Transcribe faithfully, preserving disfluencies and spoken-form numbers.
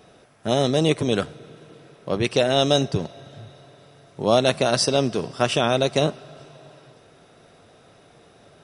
ها من يكمله؟ وبك آمنت ولك أسلمت، خشع لك